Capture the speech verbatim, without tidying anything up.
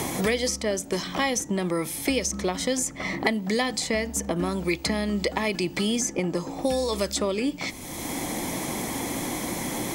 registers the highest number of fierce clashes and bloodsheds among returned I D Ps in the whole of Acholi,